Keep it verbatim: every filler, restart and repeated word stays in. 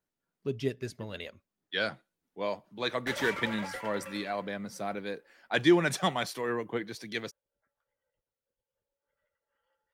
legit this millennium. Yeah. Well, Blake, I'll get your opinions as far as the Alabama side of it. I do want to tell my story real quick just to give us